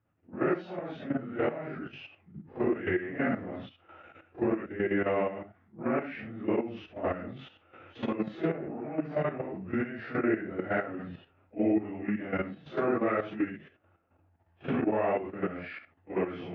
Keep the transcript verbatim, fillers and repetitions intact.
Red Sox and the Dodgers put a analyst, put a uh, wrench into those plans. So instead, we're going to talk about the big trade that happened over the weekend, started last week, took a while to finish, but it's